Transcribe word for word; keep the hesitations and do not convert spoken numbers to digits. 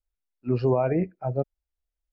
l'usuari ha de